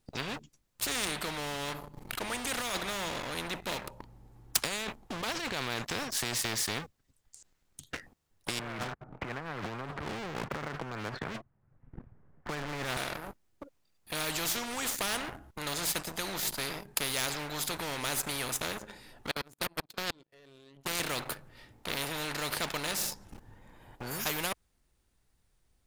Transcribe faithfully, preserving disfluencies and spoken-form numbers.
Sí, como, como indie rock, ¿no? O indie pop. Eh, básicamente, sí, sí, sí. ¿Y tienes alguna otro- otra recomendación? Pues mira, eh, yo soy muy fan, no sé si a ti te guste, que ya es un gusto como más mío, ¿sabes? Me gusta mucho el, el J-rock, que es el rock japonés. Hay una